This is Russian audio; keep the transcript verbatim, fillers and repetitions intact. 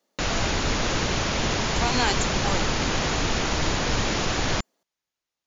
фанатик мой.